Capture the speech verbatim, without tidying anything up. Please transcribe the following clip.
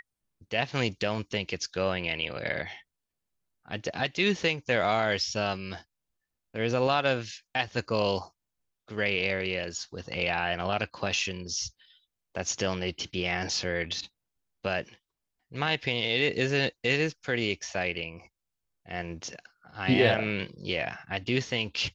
Definitely don't think it's going anywhere. I, d- I do think there are some, there's a lot of ethical gray areas with A I and a lot of questions that still need to be answered. But in my opinion, it is a, it is pretty exciting. And I Yeah. am, yeah, I do think